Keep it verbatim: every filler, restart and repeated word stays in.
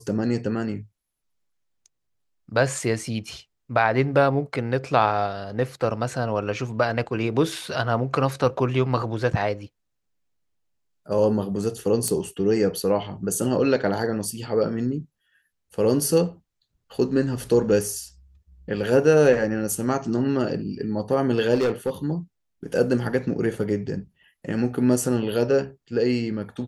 تمانية تمانية. بس يا سيدي بعدين بقى ممكن نطلع نفطر مثلا، ولا شوف بقى ناكل ايه. بص انا ممكن افطر كل يوم مخبوزات عادي. اه، مخبوزات فرنسا أسطورية بصراحة، بس أنا هقول لك على حاجة نصيحة بقى مني. فرنسا خد منها فطار بس. الغدا يعني أنا سمعت إن هم المطاعم الغالية الفخمة بتقدم حاجات مقرفة جدا. يعني ممكن مثلا الغدا تلاقي مكتوب